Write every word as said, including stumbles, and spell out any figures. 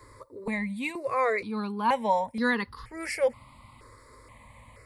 where you are at your level, you're at a crucial